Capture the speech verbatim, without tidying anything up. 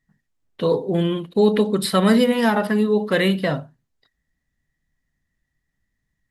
तो उनको तो कुछ समझ ही नहीं आ रहा था कि वो करें क्या।